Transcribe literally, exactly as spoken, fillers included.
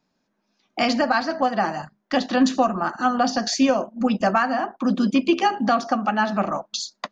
És de base quadrada, que es transforma en la secció vuitavada prototípica dels campanars barrocs.